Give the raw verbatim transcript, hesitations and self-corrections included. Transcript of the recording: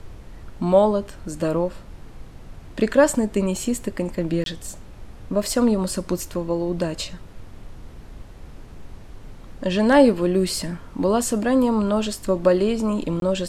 Молод, здоров. Прекрасный теннисист и конькобежец. Во всем ему сопутствовала удача. Жена его, Люся, была собранием множества болезней и множества